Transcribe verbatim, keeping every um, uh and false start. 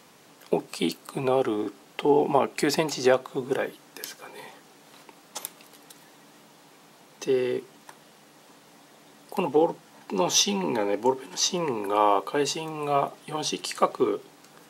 大きくなるとまあきゅうセンチ弱ぐらいですかね。でこのボールの芯がねボールペンの芯が返芯がよんシー規格